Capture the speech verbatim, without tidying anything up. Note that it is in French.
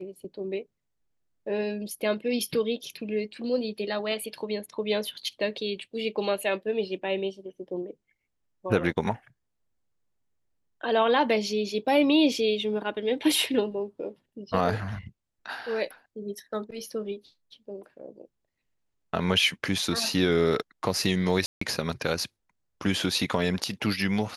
j'ai laissé tomber. Euh, c'était un peu historique, tout le, tout le monde il était là, ouais, c'est trop bien, c'est trop bien sur TikTok. Et du coup, j'ai commencé un peu, mais j'ai pas aimé, j'ai laissé tomber. Ça Voilà. s'appelait comment? Alors là, bah, j'ai j'ai pas aimé, j'ai, je me rappelle même pas du nom, donc euh, faut te dire, euh, Ouais. ouais, c'est des trucs un peu historiques. Donc, euh, bon. Ah, moi, je suis plus Ah, aussi, euh, quand c'est humoristique, ça m'intéresse plus aussi quand il y a une petite touche d'humour.